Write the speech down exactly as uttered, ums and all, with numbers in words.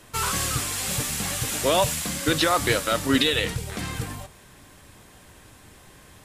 Well, good job, B F F. We did it.